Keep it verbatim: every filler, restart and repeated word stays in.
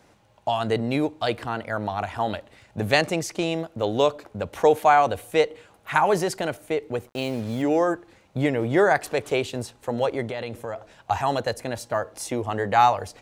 on the new Icon Airmada helmet. The venting scheme, the look, the profile, the fit, how is this going to fit within your, you know, your expectations from what you're getting for a, a helmet that's going to start two hundred dollars?